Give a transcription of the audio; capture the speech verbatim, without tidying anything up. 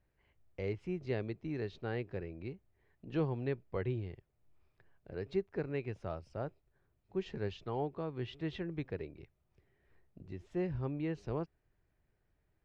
ऐसी ज्यामितीय रचनाएं करेंगे जो हमने पढ़ी हैं। रचित करने के साथ साथ कुछ रचनाओं का विश्लेषण भी करेंगे, जिससे हम ये समझ